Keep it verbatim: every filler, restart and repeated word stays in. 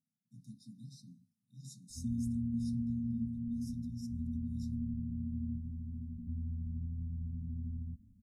The calculation also says that we should compare the messages of the patient.